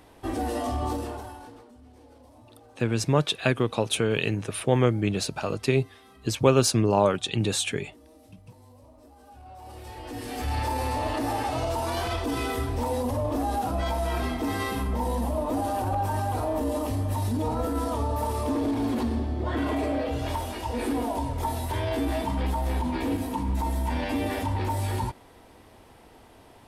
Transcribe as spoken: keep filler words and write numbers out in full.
There is much agriculture in the former municipality, as well as some large industry.